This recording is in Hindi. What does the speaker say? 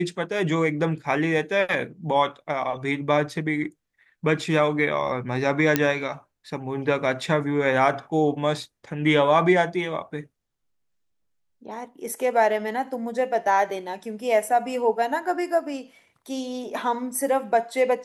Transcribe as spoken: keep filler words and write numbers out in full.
बीच पता है जो एकदम खाली रहता है, बहुत अ, भीड़ भाड़ से भी बच जाओगे और मजा भी आ जाएगा। समुद्र का अच्छा व्यू है, रात को मस्त ठंडी हवा भी आती है वहां पे। यार इसके बारे में ना तुम मुझे बता देना, क्योंकि ऐसा भी होगा ना कभी कभी कि हम सिर्फ बच्चे बच्चे